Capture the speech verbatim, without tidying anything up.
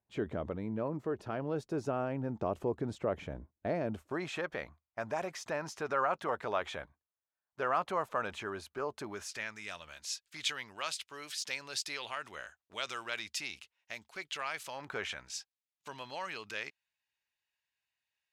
furniture company known for timeless design and thoughtful construction, and free shipping, and that extends to their outdoor collection. Their outdoor furniture is built to withstand the elements, featuring rust-proof stainless steel hardware, weather-ready teak, and quick-dry foam cushions. For Memorial Day,